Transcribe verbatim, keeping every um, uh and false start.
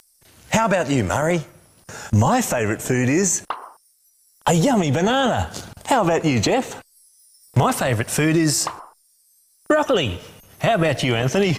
How about you, Murray? My favourite food is a yummy banana. How about you, Jeff? My favourite food is broccoli. How about you, Anthony?